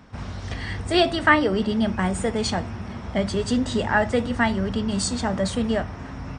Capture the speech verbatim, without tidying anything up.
这些地方有一点点白色的小呃结晶体，而这地方有一点点细小的碎裂。